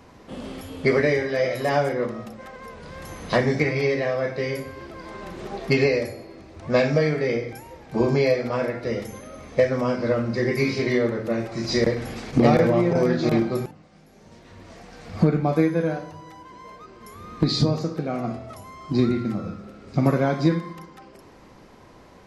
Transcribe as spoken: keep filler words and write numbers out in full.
ഇവിടെയുള്ള എല്ലാവരും അനുഗ്രഹീയരാവട്ടെ. ഇത് നന്മയുടെ ഭൂമിയായി മാറട്ടെ എന്ന് മാത്രം ജഗദീശ്വരിയോട് പ്രാർത്ഥിച്ച് ഒരു മതേതര വിശ്വാസത്തിലാണ് ജീവിക്കുന്നത്. നമ്മുടെ രാജ്യം